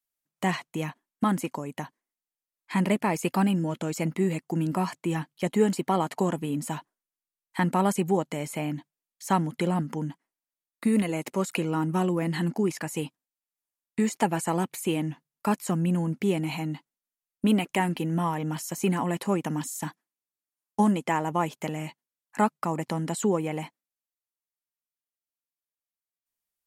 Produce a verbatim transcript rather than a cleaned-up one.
tähtiä, mansikoita. Hän repäisi kaninmuotoisen pyyhekumin kahtia ja työnsi palat korviinsa. Hän palasi vuoteeseen, sammutti lampun. Kyyneleet poskillaan valuen hän kuiskasi. Ystäväsä lapsien, katso minuun pienehen. Minne käynkin maailmassa sinä olet hoitamassa. Onni täällä vaihtelee, rakkaudetonta suojele.